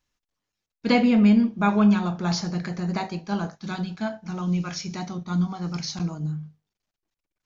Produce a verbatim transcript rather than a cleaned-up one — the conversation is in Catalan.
Prèviament va guanyar la plaça de catedràtic d'electrònica de la Universitat Autònoma de Barcelona.